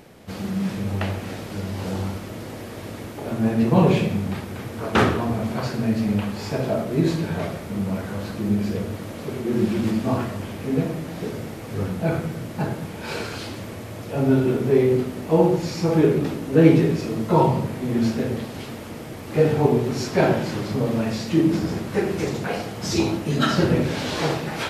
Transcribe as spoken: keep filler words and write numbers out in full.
And they're demolishing them. What a fascinating setup they used to have in Mayakovsky Museum. Sort of really blew his mind. Do you know? Right. Oh. And the, the old Soviet ladies have gone. He used to get hold of the scouts, as one of my students, and say, see, instantly.